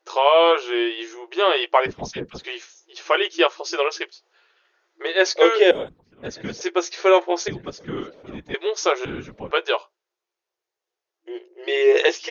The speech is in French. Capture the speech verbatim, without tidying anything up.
métrage et il joue bien et il parlait français parce qu'il il fallait qu'il y ait un français dans le script. Mais est-ce que okay, ouais. est-ce que c'est parce qu'il fallait un français ou parce que il était bon, ça je je pourrais pas te dire. Mais est-ce qu'il